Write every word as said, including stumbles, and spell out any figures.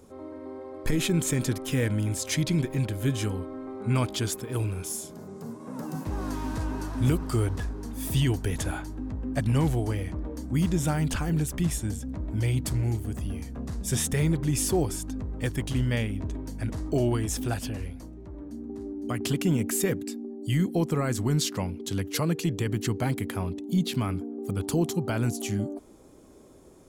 Patient-centered care means treating the individual, not just the illness. Look good, feel better. At Novawear, we design timeless pieces made to move with you. Sustainably sourced, ethically made, and always flattering. By clicking accept, you authorize Winstrong to electronically debit your bank account each month for the total balance due